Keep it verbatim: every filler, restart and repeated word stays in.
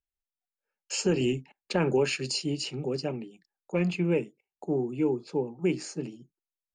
司离，战国时期秦国将领，官居尉，故又作尉司离。